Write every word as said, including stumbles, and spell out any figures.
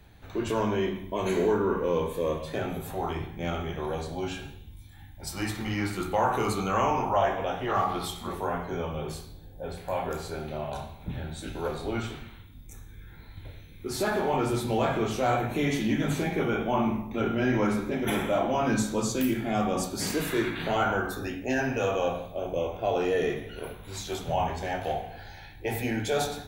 which are on the, on the order of uh, ten to forty nanometer resolution. And so these can be used as barcodes in their own right, but here I'm just referring to them as, as progress in, uh, in super resolution. The second one is this molecular stratification. You can think of it one, there are many ways to think of it. That one is, let's say you have a specific primer to the end of a, of a poly A. This is just one example. If you just